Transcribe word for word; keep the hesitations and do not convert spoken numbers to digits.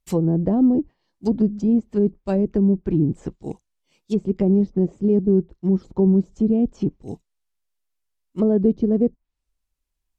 Фонодамы будут действовать по этому принципу, если, конечно, следуют мужскому стереотипу. Молодой человек